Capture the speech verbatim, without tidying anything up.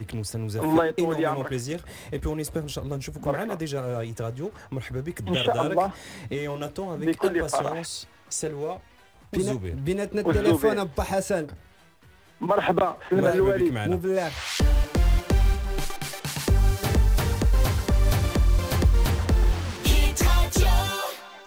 nous, ça nous a fait énormément plaisir. Et puis on espère نشوفكم معنا déjà à Hit Radio. مرحبا بك الدار دارك. Et on attend avec impatience سلوى وزبير. بيناتنا التليفون أبا حسن. مرحبا سلمى الوالي. وبالله.